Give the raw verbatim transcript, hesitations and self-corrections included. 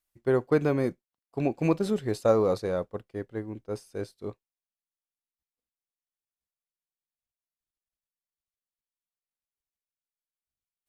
Pero cuéntame, ¿cómo, cómo te surgió esta duda? O sea, ¿por qué preguntas esto?